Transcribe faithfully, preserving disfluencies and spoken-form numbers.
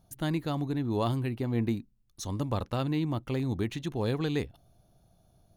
പാകിസ്ഥാനി കാമുകനെ വിവാഹം കഴിക്കാൻ വേണ്ടി സ്വന്തം ഭർത്താവിനെയും മക്കളെയും ഉപേക്ഷിച്ച് പോയവളല്ലേ?